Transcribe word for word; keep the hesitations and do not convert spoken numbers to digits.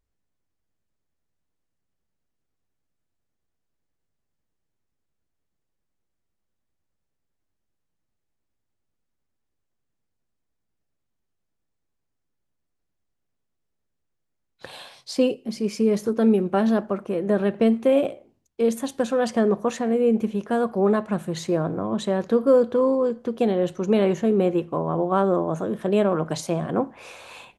Sí, sí, sí, esto también pasa porque de repente estas personas que a lo mejor se han identificado con una profesión, ¿no? O sea, ¿tú, tú, tú quién eres? Pues mira, yo soy médico, o abogado, o soy ingeniero, o lo que sea, ¿no?